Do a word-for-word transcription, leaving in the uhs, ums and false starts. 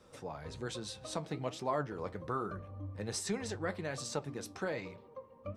flies versus something much larger like a bird. And as soon as it recognizes something as prey,